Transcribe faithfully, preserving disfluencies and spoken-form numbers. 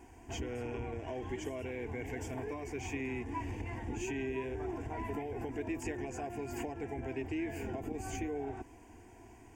Au picioare perfect sănătoasă și, și competiția, clasa a fost foarte competitiv, a fost și o